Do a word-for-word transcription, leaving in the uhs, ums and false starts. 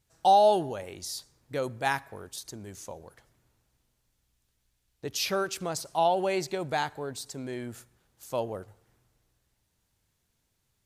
always go backwards to move forward. The church must always go backwards to move forward.